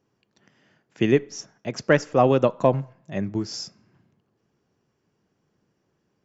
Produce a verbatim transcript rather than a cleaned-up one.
Phillips Xpressflower dot com and Boost